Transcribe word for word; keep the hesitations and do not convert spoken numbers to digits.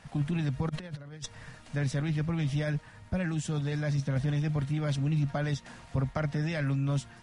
Cultura y Deporte a través del Servicio Provincial para el uso de las instalaciones deportivas municipales por parte de alumnos